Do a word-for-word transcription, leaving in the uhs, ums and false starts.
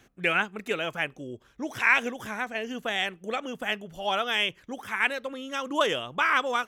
เดี๋ยวนะมันเกี่ยวอะไรกับแฟนกูลูกค้าคือลูกค้าแฟนคือแฟนกูรับมือแฟนกูพอแล้วไงลูกค้าเนี่ยต้องมีเงาด้วยเหรอบ้าปะวะ